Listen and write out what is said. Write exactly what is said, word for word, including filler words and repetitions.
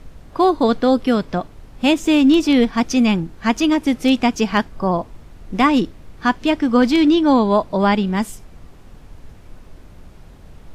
広報東京都へいせいにじゅうはちねんはちがつついたち発行だいはっぴゃくごじゅうにごうを終わります。